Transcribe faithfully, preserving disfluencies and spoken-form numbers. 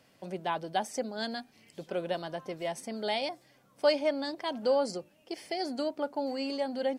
O convidado da semana do programa da T V Assembleia foi Renan Cardoso, que fez dupla com William durante